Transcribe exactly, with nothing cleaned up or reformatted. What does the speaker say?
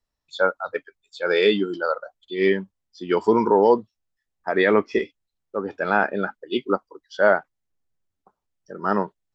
a dependencia de ellos, y la verdad es que si yo fuera un robot, haría lo que, lo que está en, la, en las películas, porque, o sea, hermano,